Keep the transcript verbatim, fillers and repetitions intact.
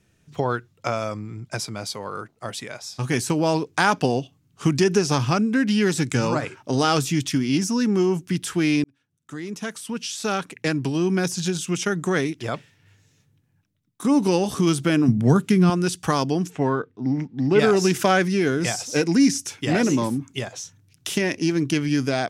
port um, S M S or R C S. Okay, so while Apple, who did this one hundred years ago, right. allows you to easily move between green texts, which suck, and blue messages, which are great. Yep. Google, who has been working on this problem for l- literally yes. five years, yes. at least yes. minimum, yes. can't even give you that